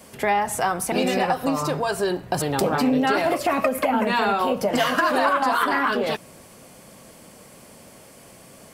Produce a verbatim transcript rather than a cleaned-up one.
Dress, um, I mean, at least it wasn't a no, Do not put a strapless gown in front of Kate. Don't do that.